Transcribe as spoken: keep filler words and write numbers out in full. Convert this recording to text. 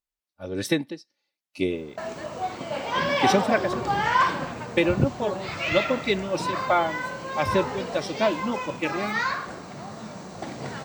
adolescentes que, que son fracasados, pero no, por, no porque no sepan hacer cuentas o tal, no, porque realmente